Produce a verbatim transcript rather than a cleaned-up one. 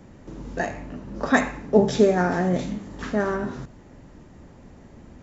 like quite okay ah like that ya